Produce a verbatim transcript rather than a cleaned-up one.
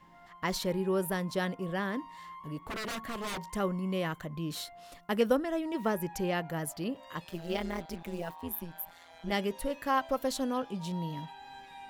Aciarirwo Zanjan, Iran, agikorera Karaj tauni-inĩ ya Kadish. Agĩthomera University ya Gazdi, akĩgĩa na degree ya physics na agĩtuĩka professional engineer.